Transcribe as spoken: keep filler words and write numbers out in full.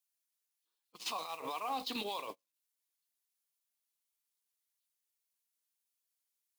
Ffeɣ ɣer berra ad timɣureḍ.